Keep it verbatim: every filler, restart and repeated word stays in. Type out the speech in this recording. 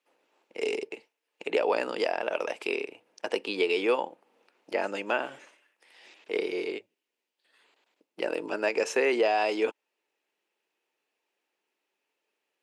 Eh, diría, bueno, ya la verdad es que hasta aquí llegué yo, ya no hay más, eh, ya no hay más nada que hacer, ya yo